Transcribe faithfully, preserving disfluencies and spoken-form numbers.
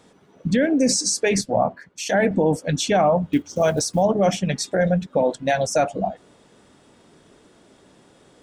During this spacewalk, Sharipov and Chiao deployed a small Russian experiment called Nanosatellite.